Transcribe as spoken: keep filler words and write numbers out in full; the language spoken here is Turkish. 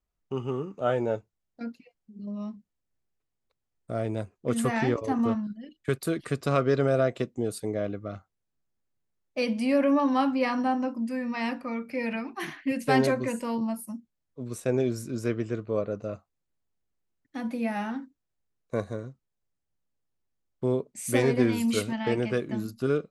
Hı hı, aynen. Okey. O Aynen. O çok iyi Güzel, oldu. tamamdır. Kötü kötü haberi merak etmiyorsun galiba. Ediyorum ama bir yandan da duymaya korkuyorum. Lütfen Seni çok bu kötü olmasın. bu seni üz- üzebilir bu arada. Hadi ya. Hı hı. Bu beni de Söyle neymiş üzdü. merak Beni de ettim. üzdü.